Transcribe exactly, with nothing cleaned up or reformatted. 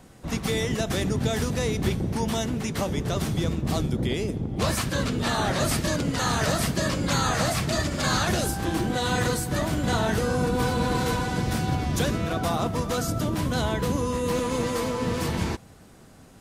కేళ్ల వెనుకడుగై బిక్కుమంది భవితవ్యం అందుకే వస్తున్నాడు వస్తున్నాడు వస్తున్నాడు వస్తున్నాడు వస్తున్నాడు వస్తున్నాడు చంద్రబాబు వస్తున్నాడు.